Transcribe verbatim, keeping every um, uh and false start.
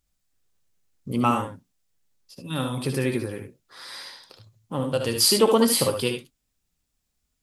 にまん。うん、削れる削れる。うん、だって、シードコネクションがけ